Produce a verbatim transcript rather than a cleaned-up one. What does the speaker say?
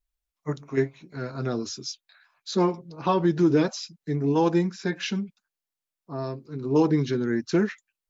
earthquake uh, analysis. So how we do that? In the loading section, uh, in the loading generator,